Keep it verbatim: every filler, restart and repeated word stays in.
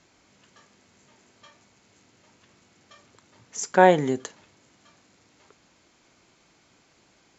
skillet